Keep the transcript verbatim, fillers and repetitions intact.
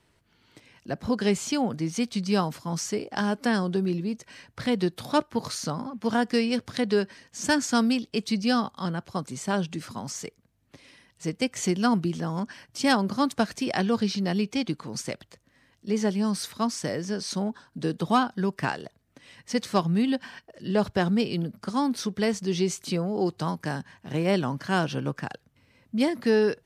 La progression des étudiants français a atteint en deux mille huit près de trois pour cent pour accueillir près de cinq cent mille étudiants en apprentissage du français. Cet excellent bilan tient en grande partie à l'originalité du concept. Les alliances françaises sont de droit local. Cette formule leur permet une grande souplesse de gestion autant qu'un réel ancrage local. Bien que